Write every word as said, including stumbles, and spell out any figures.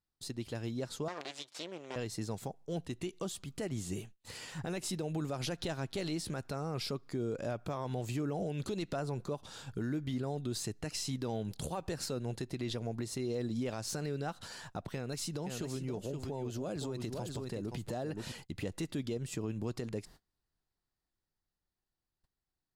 s'est déclaré hier soir. Les victimes, une mère et ses enfants, ont été hospitalisés. Un accident boulevard Jacquard à Calais ce matin, un choc euh, apparemment violent. On ne connaît pas encore le bilan de cet accident. Trois personnes ont été légèrement blessées, elles, hier à Saint-Léonard, après un accident un survenu accident au rond-point aux Oies. Elles ont été transportées à l'hôpital. Et puis à Téteghem, sur une bretelle d'accident.